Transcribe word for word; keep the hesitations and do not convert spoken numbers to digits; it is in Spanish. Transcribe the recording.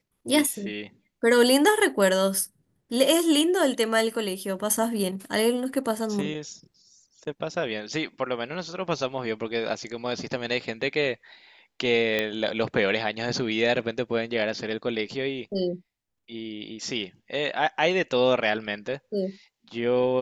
Y Y así. sí, Pero lindos recuerdos. Le- Es lindo el tema del colegio, pasas bien. Hay algunos que pasan muy. sí, es- se pasa bien. Sí, por lo menos nosotros pasamos bien, porque así como decís, también hay gente que, que la- los peores años de su vida de repente pueden llegar a ser el colegio y, Sí, y, y sí, eh, ha- hay de todo realmente. sí.